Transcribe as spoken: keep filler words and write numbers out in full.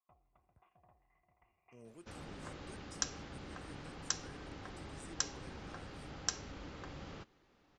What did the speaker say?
On retrouve deux types de milieux naturels utilisés pendant l'élevage.